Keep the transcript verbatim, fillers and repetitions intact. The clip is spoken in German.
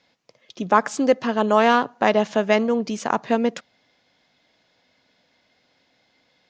Die wachsende Paranoia bei der Verwendung dieser Abhörmethode